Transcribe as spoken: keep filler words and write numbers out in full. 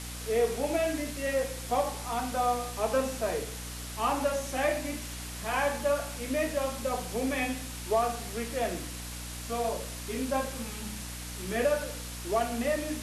a woman with a cup on the other side. On the side which had the image of the woman was written. So in that medal, one name is